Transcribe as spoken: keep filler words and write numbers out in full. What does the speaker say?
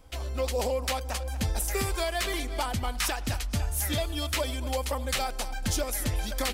No go hold water. I still gotta be bad man chatter. Same youth where you know from the gutter. Just the